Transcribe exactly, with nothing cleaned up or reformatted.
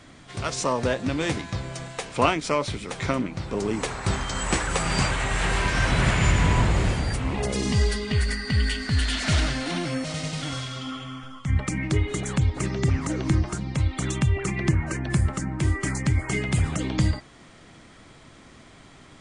I saw that in the movie. Flying saucers are coming, believe it.